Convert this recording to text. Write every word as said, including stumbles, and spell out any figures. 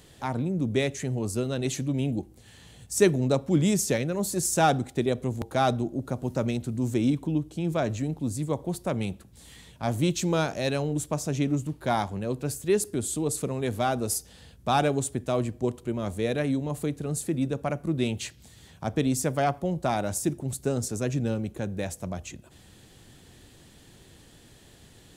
Arlindo Bétio, em Rosana, neste domingo. Segundo a polícia, ainda não se sabe o que teria provocado o capotamento do veículo, que invadiu inclusive o acostamento. A vítima era um dos passageiros do carro, né? Outras três pessoas foram levadas para o hospital de Porto Primavera e uma foi transferida para Prudente. A perícia vai apontar as circunstâncias, a dinâmica desta batida.